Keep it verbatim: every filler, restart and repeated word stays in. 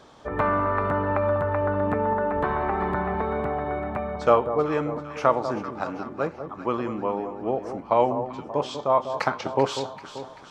So William travels independently, and William will walk from home to the bus stop, catch a bus,